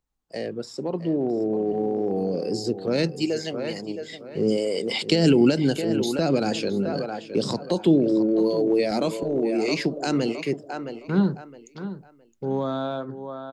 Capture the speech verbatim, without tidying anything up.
آه، بس برضو الذكريات دي لازم يعني آه، نحكيها لأولادنا في المستقبل عشان يخططوا و- ويعرفوا ويعيشوا بأمل كده. مم. هو